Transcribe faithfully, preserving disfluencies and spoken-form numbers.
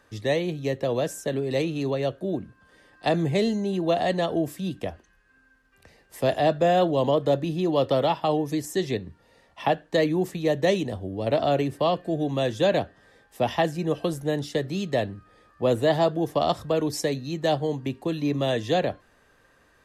رجليه يتوسل إليه ويقول: أمهلني وأنا أوفيك. فأبى ومضى به وطرحه في السجن حتى يوفي دينه. ورأى رفاقه ما جرى فحزنوا حزنا شديدا، وذهبوا فأخبروا سيدهم بكل ما جرى.